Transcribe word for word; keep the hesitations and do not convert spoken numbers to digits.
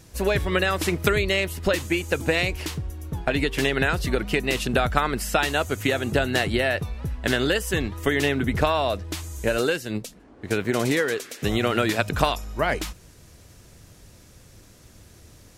It's away from announcing three names to play Beat the Bank. How do you get your name announced? You go to kid nation dot com and sign up if you haven't done that yet. And then listen for your name to be called. You got to listen, because if you don't hear it, then you don't know you have to call. Right.